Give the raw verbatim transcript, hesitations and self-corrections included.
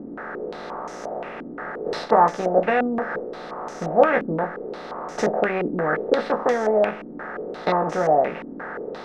Stocking the bed vertical to create more surface area and drag.